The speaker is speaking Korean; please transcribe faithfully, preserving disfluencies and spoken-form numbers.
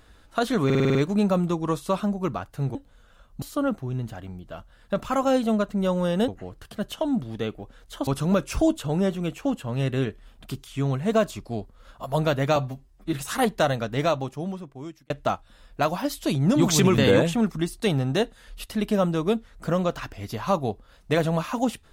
사실 외국인 감독으로서 한국을 맡은 곳 선을 보이는 자리입니다. 파라과이전 같은 경우에는 특히나 첫 무대고 첫 정말 초정예 중에 초정예를 이렇게 기용을 해가지고 뭔가 내가 뭐 이렇게 살아있다는가, 내가 뭐 좋은 모습 보여주겠다라고 할 수도 있는 욕심을 부분인데, 욕심을 부릴 수도 있는데 슈틸리케 감독은 그런 거 다 배제하고 내가 정말 하고 싶